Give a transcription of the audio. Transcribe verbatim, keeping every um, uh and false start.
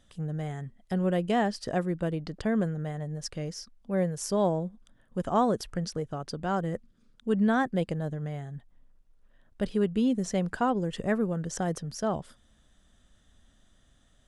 the man, and would I guess to everybody determine the man in this case, wherein the soul, with all its princely thoughts about it, would not make another man, but he would be the same cobbler to everyone besides himself.